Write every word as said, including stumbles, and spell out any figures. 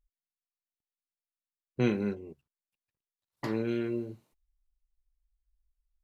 うんうんうん。うーん。